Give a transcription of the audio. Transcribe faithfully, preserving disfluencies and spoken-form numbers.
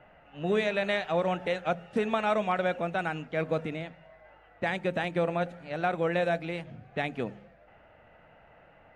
ಮೂವಿಯಲ್ಲೇ ಅವರು ಒಂದು ಟೆ ಹತ್ತು ಸಿನಿಮಾನಾದ್ರು ಮಾಡಬೇಕು ಅಂತ ನಾನು ಕೇಳ್ಕೊತೀನಿ. Thank you thank you very much. ಎಲ್ಲರಿಗೂ ಒಳ್ಳೇದಾಗಲಿ. Thank you.